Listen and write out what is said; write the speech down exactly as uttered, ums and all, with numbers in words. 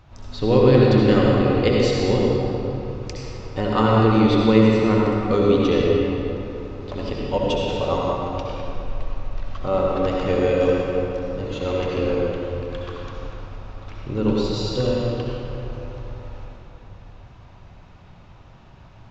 So what we're going to do now is export, and I'm going to use wavefront O B J to make an object file. Uh, make a, actually I'll make a little sister.